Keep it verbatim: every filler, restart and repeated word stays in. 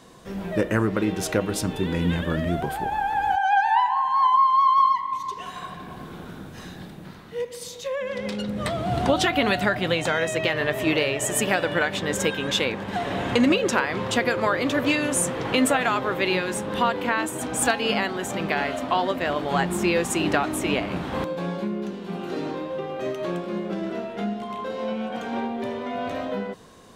that everybody discovers something they never knew before. We'll check in with Hercules Artists again in a few days to see how the production is taking shape. In the meantime, check out more interviews, inside opera videos, podcasts, study and listening guides, all available at C O C dot C A.